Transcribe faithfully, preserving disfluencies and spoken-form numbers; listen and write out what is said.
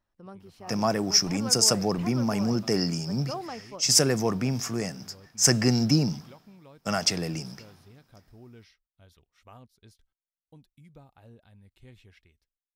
De mare ușurință să vorbim mai multe limbi și să le vorbim fluent, să gândim în acele limbi.